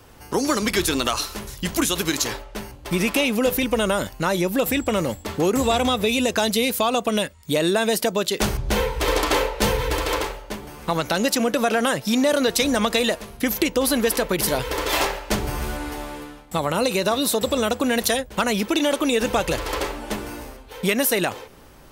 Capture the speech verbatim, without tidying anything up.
ரொம்ப நம்பிக்கை வச்சிருந்தடா, இப்படி சொத்து பிரிச்சே. இதுக்கே இவ்வளவு ஃபீல் பண்ணனா நான் எவ்வளவு ஃபீல் பண்ணணும்? ஒரு வாரமா வெயில்ல காஞ்சி ஃபாலோ பண்ண, எல்லாம் வேஸ்டா போச்சு. அவன் தங்கச்சி மட்டும் வரலனா இந்நேரம் அந்த செயின் நம்ம கையில பிப்டி தௌசண்ட் வேஸ்டா போயிடுச்சுடா. அவனால ஏதாவது சொதப்பல் நடக்கும்னு நினைச்சேன், ஆனா இப்படி நடக்கும்னு எதிர்பார்க்கல. என்ன செய்யலாம்?